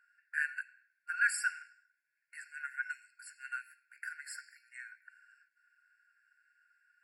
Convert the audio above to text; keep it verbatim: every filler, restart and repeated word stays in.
And the lesson is one of renewal, it's one of becoming something new.